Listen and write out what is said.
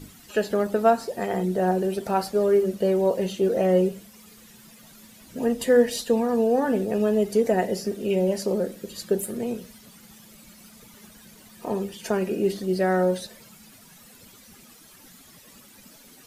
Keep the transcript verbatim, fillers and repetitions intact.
just north of us, and uh, there's a possibility that they will issue a winter storm warning, and when they do that, it's an E A S alert, which is good for me. Oh, I'm just trying to get used to these arrows.